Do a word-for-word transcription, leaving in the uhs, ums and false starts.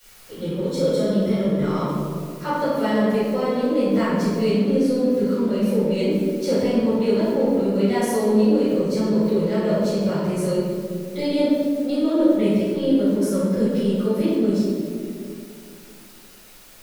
Để hỗ trợ cho những thay đổi đó, học tập và làm việc qua những nền tảng trực tuyến như Zoom từ không mấy phổ biến, trở thành một điều bắt buộc đối với đa số những người ở trong độ tuổi lao động trên toàn thế giới. Tuy nhiên, những nỗ lực để thích nghi với cuộc sống thời kỳ Covid mười chín